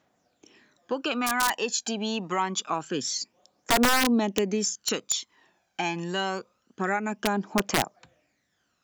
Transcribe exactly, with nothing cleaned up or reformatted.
Bukit Merah H D B Branch Office, Tamil Methodist Church, and Le Peranakan Hotel.